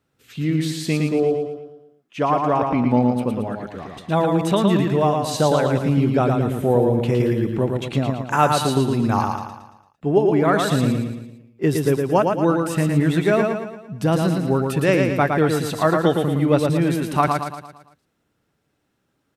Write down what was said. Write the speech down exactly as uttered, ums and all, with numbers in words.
few single jaw-dropping moments when the market drops. Now, are we telling you to go out and sell everything you've got in your four oh one k or your brokerage account? Absolutely not. But what we are saying is that what worked ten years ago doesn't work today. In fact, there was this article from U S News that talks